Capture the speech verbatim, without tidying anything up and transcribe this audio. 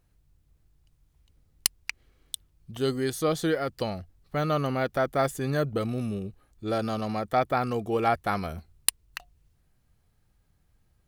Dzogbesɔsɔe etɔ̃ ƒe nɔnɔmetata si nye gbemumu le nɔnɔmetata nogo la tame.